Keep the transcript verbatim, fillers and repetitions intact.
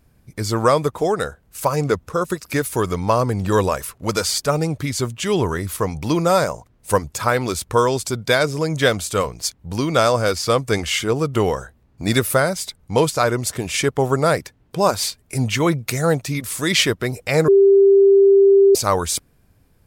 is around the corner. Find the perfect gift for the mom in your life with a stunning piece of jewelry from Blue Nile. From timeless pearls to dazzling gemstones, Blue Nile has something she'll adore. Need it fast? Most items can ship overnight. Plus, enjoy guaranteed free shipping and hours.